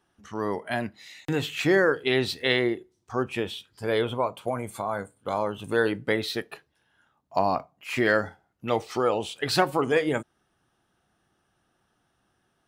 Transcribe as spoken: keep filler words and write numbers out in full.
Peru. And this chair is a purchase today. It was about twenty-five dollars, a very basic uh, chair, no frills, except for that, you know,